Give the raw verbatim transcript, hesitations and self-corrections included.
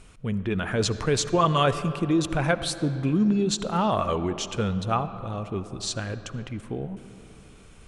When dinner has oppressed one, I think it is perhaps the gloomiest hour which turns up out of the sad twenty-four.